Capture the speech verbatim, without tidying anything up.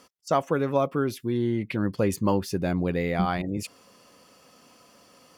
software developers, we can replace most of them with A I. And these